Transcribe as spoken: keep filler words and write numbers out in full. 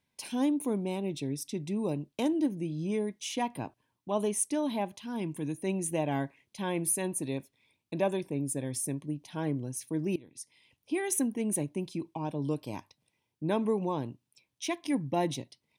Time for managers to do an end-of-the-year checkup while they still have time for the things that are time-sensitive and other things that are simply timeless for leaders. Here are some things I think you ought to look at. Number one, check your budget.